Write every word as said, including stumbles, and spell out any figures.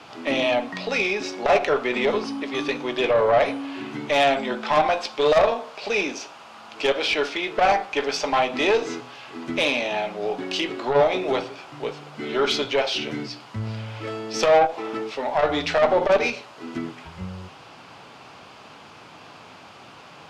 And please like our videos if you think we did all right. And your comments below, please give us your feedback, give us some ideas, and we'll keep growing with, with your suggestions. So, from R V Travel Buddy,